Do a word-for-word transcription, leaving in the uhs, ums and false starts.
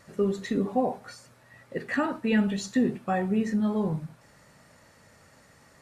those two hawks, it can't be understood by reason alone.